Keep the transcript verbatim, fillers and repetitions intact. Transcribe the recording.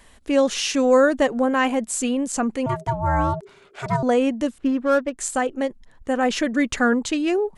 feel sure that when I had seen something of the world, had allayed the fever of excitement, that I should return to you?